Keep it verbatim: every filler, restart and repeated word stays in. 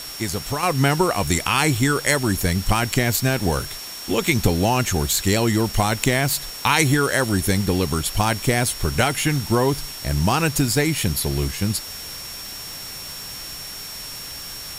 is a proud member of the I Hear Everything Podcast Network. Looking to launch or scale your podcast? I Hear Everything delivers podcast production, growth, and monetization solutions